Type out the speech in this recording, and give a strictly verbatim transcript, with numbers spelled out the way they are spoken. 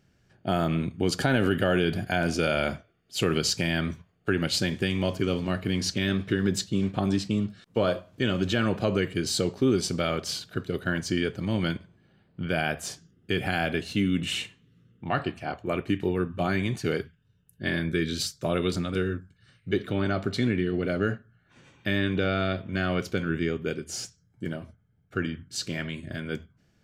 um, was kind of regarded as a sort of a scam, pretty much same thing, multi-level marketing scam, pyramid scheme, Ponzi scheme. But, you know, the general public is so clueless about cryptocurrency at the moment that it had a huge market cap. A lot of people were buying into it and they just thought it was another Bitcoin opportunity or whatever. And uh, now it's been revealed that it's, you know, pretty scammy and that